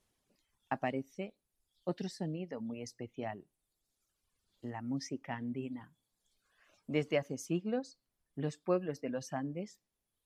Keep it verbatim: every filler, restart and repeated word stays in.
aparece otro sonido muy especial, la música andina. Desde hace siglos, los pueblos de los Andes